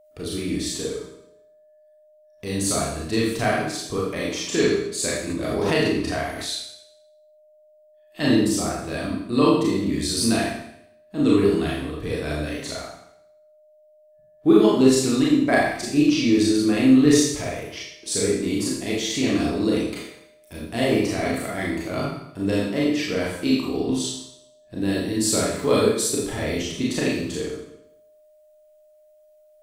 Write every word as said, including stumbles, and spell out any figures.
as we used to. Inside the div tags, put H two, setting double heading tags. And inside them, logged in user's name, and the real name will appear there later. We want this to link back to each user's main list page, so it needs an H T M L link, an A tag for anchor, and then href equals, and then inside quotes the page to be taken to.